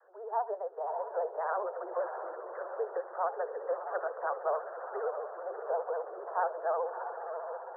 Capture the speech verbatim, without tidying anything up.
We have an advantage right now if we were to complete this process of this from a cell phone. Really, so where we have no